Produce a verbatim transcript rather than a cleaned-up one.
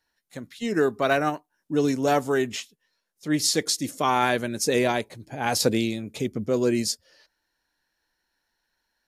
computer, but I don't really leverage three sixty-five and its A I capacity and capabilities.